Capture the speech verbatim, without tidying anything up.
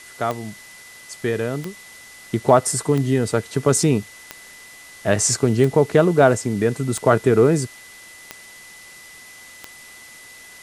ficavam esperando e quatro se escondiam. Só que, tipo assim, é, se escondiam em qualquer lugar, assim, dentro dos quarteirões.